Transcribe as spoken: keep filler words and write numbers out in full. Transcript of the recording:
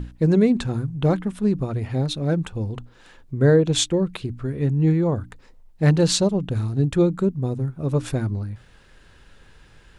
In the meantime, Doctor Fleabody has, I am told, married a storekeeper in New York, and has settled down into a good mother of a family.